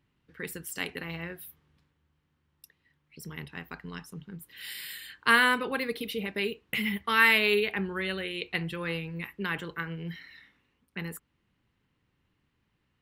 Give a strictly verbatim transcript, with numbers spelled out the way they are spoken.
depressive state that I have, which is my entire fucking life sometimes. Um, but whatever keeps you happy. I am really enjoying Nigel Ng and his